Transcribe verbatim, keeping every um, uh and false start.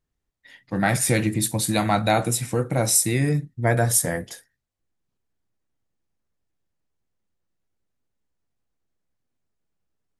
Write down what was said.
Por mais que seja difícil conciliar uma data, se for pra ser, vai dar certo.